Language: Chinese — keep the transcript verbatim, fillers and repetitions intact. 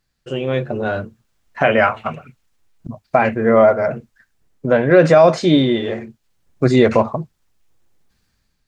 是因为可能太凉了嘛，饭是热的，冷热交替，估计也不好。